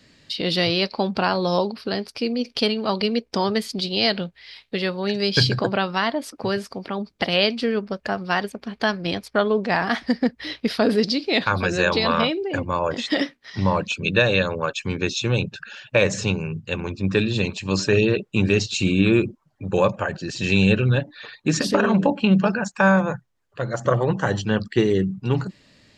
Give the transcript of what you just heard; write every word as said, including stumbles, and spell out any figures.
Eu já ia comprar logo, falei, antes que me querem, alguém me tome esse dinheiro, eu já vou investir, comprar várias coisas, comprar um prédio, eu botar vários apartamentos para alugar e fazer dinheiro, Ah, mas fazer o é dinheiro uma, é render. uma ótima, uma ótima ideia, é um ótimo investimento. É, sim, é muito inteligente você investir boa parte desse dinheiro, né? E separar um Sim, pouquinho para gastar, para gastar à vontade, né? Porque nunca